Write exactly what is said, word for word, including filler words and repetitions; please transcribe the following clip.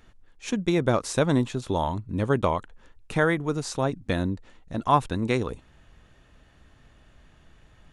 Should be about seven inches long, never docked, carried with a slight bend, and often gaily.